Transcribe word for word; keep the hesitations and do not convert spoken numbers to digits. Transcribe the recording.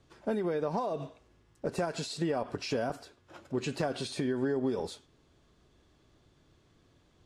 Anyway, the hub attaches to the output shaft, which attaches to your rear wheels.